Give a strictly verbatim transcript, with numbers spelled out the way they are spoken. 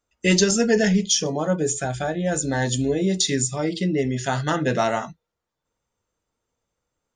اجازه بدهید شما را به سفری از مجموعه چیزهایی که نمیفهمم ببرم.